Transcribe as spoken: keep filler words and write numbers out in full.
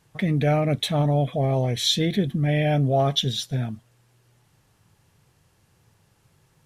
Walking down a tunnel while a seated man watches them.